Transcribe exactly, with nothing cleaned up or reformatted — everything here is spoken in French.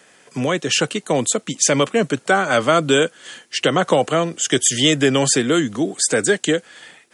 moi, était choqué contre ça. Puis ça m'a pris un peu de temps avant de justement comprendre ce que tu viens d'énoncer là, Hugo. C'est-à-dire que